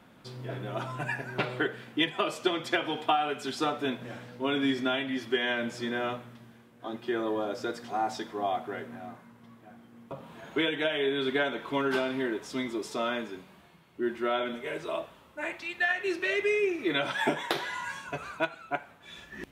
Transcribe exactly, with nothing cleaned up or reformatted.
Yeah, I know. You know, Stone Temple Pilots or something. Yeah. One of these nineties bands, you know, on K L O S. That's classic rock right now. Yeah. We had a guy, there's a guy in the corner down here that swings those signs, and we were driving, the guy's all, nineteen nineties, baby! You know.